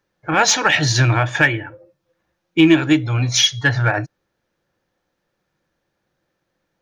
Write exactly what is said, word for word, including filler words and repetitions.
Ɣas ur ḥezzen ɣef waya. Iniɣ di ddunit ccedda tebɛed.